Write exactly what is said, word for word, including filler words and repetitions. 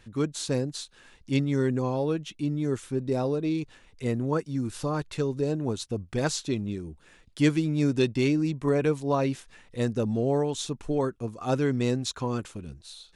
good sense, in your knowledge, in your fidelity, and what you thought till then was the best in you, giving you the daily bread of life and the moral support of other men's confidence.